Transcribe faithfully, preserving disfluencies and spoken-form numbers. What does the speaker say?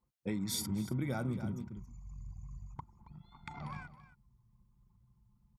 É isso. Muito obrigado, meu querido.